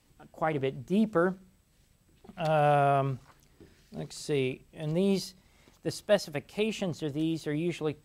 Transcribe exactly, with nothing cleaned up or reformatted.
quite a bit deeper. Um, let's see, and these, the specifications of these are usually